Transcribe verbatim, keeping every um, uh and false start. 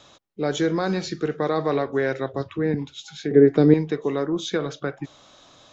La Germania si preparava alla guerra, pattuendo segretamente con la Russia l'aspetti